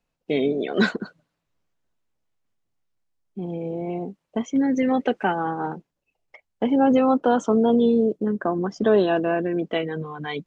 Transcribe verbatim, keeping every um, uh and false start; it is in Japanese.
ええ、いいよな。へえ、私の地元か。私の地元はそんなになんか面白いあるあるみたいなのはない